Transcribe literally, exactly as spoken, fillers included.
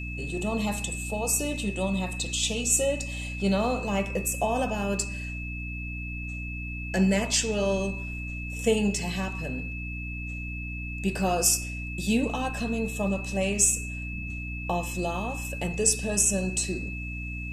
You don't have to force it. You don't have to chase it. You know, like it's all about a natural thing to happen, because you are coming from a place of love and this person too.